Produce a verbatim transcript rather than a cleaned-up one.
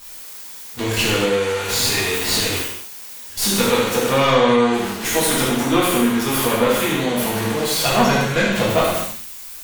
Donc euh, c'est... Si t'as pas... T'as pas euh, je pense que t'as beaucoup d'offres, mais des offres à la batterie, non, enfin je pense. Ah non, même, même t'as pas.